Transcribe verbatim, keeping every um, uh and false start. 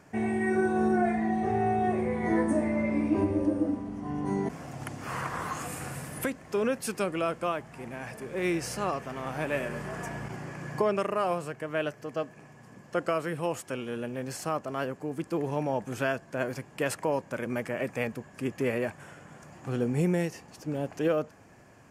Vittu, nyt sit on kyllä kaikki nähty. Ei saatana helvetti. Koitan rauhassa kävellä tuota takaisin hostellille, niin saatana joku vitu homo pysäyttää yhtäkkiä skootterin mekä eteen tukkii tie ja mä sille, mihin meet? Sitten minä, että joo,